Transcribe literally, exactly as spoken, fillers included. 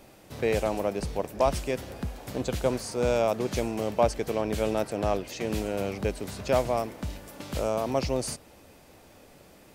Pe ramura de sport basket încercăm să aducem basketul la un nivel național și în județul Suceava. Am ajuns